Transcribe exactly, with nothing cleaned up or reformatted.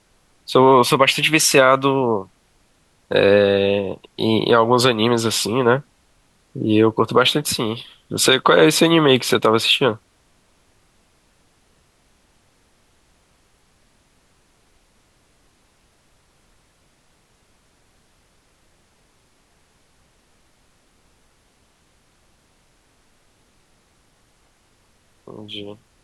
Sou, sou bastante viciado é, em, em alguns animes assim, né? E eu curto bastante sim. Você, qual é esse anime aí que você tava assistindo? Entendi.